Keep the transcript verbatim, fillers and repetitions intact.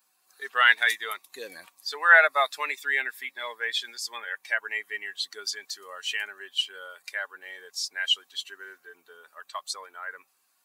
Hey Brian, how you doing? Good, man. So we're at about twenty-three hundred feet in elevation. This is one of our Cabernet vineyards that goes into our Shannon Ridge uh, Cabernet that's nationally distributed and uh, our top-selling item.